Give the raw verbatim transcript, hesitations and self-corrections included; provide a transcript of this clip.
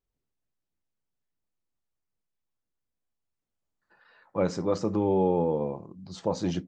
Olha, você gosta do, dos fósseis de